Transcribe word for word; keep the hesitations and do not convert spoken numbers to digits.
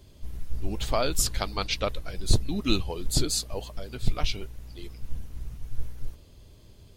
Notfalls kann man statt eines Nudelholzes auch eine Flasche nehmen.